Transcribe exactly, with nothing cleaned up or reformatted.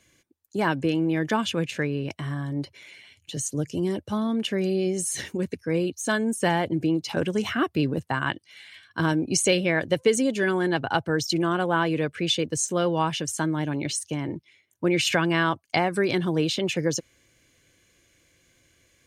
yeah, being near Joshua Tree and just looking at palm trees with a great sunset and being totally happy with that. Um, you say here, the physiadrenaline of uppers do not allow you to appreciate the slow wash of sunlight on your skin. When you're strung out, every inhalation triggers